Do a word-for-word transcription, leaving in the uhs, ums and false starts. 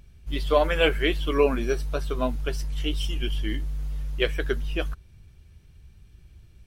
Ils sont aménagés selon les espacements prescrits ci-dessus et à chaque bifurcation.